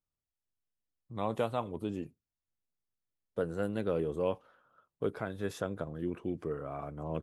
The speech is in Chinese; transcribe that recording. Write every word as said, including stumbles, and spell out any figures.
然后加上我自己本身那个有时候会看一些香港的 YouTuber 啊，然后